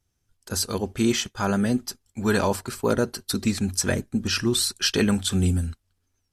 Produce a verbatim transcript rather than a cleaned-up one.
Das Europäische Parlament wurde aufgefordert, zu diesem zweiten Beschluss Stellung zu nehmen.